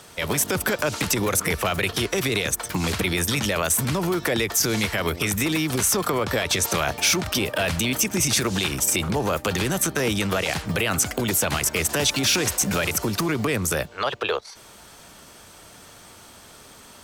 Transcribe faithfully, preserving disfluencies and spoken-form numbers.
Выставка от пятигорской фабрики «Эверест». Мы привезли для вас новую коллекцию меховых изделий высокого качества. Шубки от девяти тысяч рублей с седьмого по двенадцатое января. Брянск, улица Майской стачки, шесть, Дворец культуры БМЗ, ноль плюс.